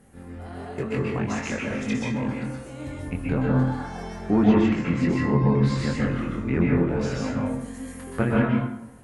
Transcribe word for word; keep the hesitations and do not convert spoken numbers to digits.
Eu tenho mais que achar neste momento. Então, hoje escrevi seu nome no centro do meu coração. Para mim,